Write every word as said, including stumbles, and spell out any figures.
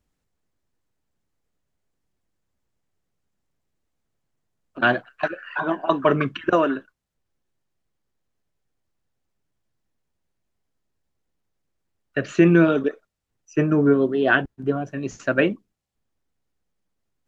يعني حاجة حاجة أكبر من كده ولا؟ طب سنه ب... سنه بي- بيعدي مثلا السبعين؟